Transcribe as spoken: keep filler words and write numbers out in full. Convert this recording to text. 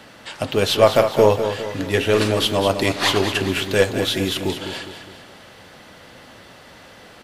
A to je svakako gdje želimo osnovati sveučilište u Sisku.